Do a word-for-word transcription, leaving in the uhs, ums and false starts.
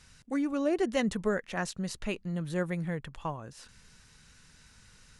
"Were you related then to Birch?" asked Miss Peyton, observing her to pause.